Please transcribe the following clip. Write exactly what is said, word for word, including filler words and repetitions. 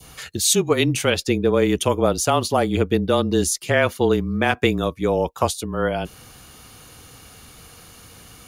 it's super interesting the way you talk about it. It sounds like you have been done this carefully mapping of your customer and